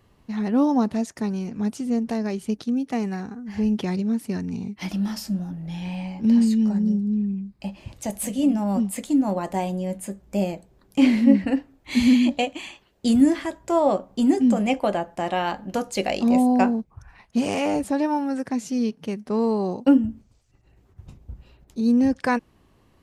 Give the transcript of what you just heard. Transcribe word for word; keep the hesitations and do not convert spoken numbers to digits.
いや、ローマ確かに街全体が遺跡みたいな雰囲気ありますよね。ありますもんね。うん確かに。うんえ、じゃあ次の、うんうん。次の話題に移って、うんうん。え、犬派と、犬とうん。猫だったらどっちがいいですか？おー。えー、それも難しいけど、うん。犬か